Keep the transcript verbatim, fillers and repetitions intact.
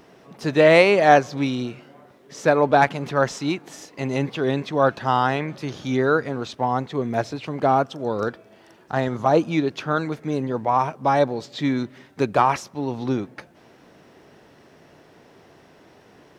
Today, as we settle back into our seats and enter into our time to hear and respond to a message from God's Word, I invite you to turn with me in your Bibles to the Gospel of Luke.